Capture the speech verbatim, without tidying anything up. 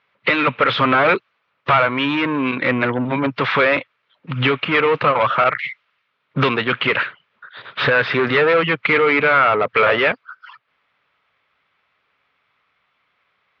en lo personal, para mí en, en algún momento fue, yo quiero trabajar donde yo quiera. O sea, si el día de hoy yo quiero ir a la playa,